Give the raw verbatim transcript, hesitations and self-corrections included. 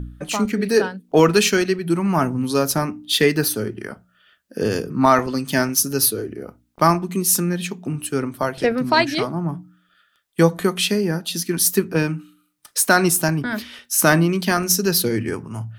Çünkü bir de orada şöyle bir durum var. Bunu zaten şey de söylüyor. Ee, Marvel'ın kendisi de söylüyor. Ben bugün isimleri çok unutuyorum, fark Kevin ettim Feige? Şu an ama. Yok yok şey ya çizgi Steve, e, Stanley Stanley. Stanley'nin kendisi de söylüyor bunu.